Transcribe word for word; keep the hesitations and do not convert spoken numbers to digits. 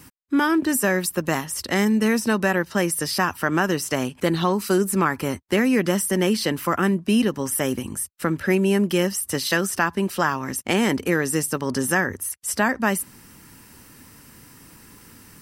Mom deserves the best, and there's no better place to shop for Mother's Day than Whole Foods Market. They're your destination for unbeatable savings, from premium gifts to show-stopping flowers and irresistible desserts. Start by